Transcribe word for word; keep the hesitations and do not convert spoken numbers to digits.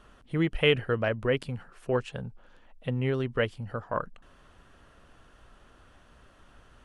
He repaid her by breaking her fortune and nearly breaking her heart.